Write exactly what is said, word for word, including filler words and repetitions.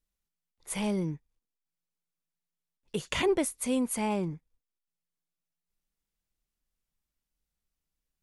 Zählen. Ich kann bis zehn zählen.